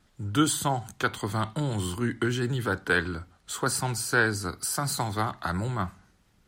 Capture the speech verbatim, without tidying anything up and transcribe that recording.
deux cent quatre-vingt-onze rue Eugénie Vatel, soixante-seize, cinq cent vingt à Montmain